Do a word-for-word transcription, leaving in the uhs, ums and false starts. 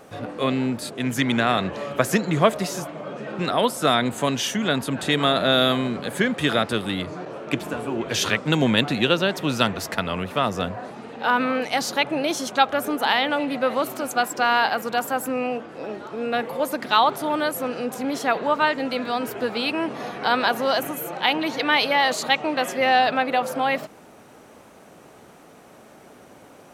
und in Seminaren. Was sind denn die häufigsten Aussagen von Schülern zum Thema ähm, Filmpiraterie? Gibt es da so erschreckende Momente ihrerseits, wo sie sagen, das kann doch nicht wahr sein? Ähm, erschreckend nicht. Ich glaube, dass uns allen irgendwie bewusst ist, was da, also dass das ein, eine große Grauzone ist und ein ziemlicher Urwald, in dem wir uns bewegen. Ähm, also es ist eigentlich immer eher erschreckend, dass wir immer wieder aufs Neue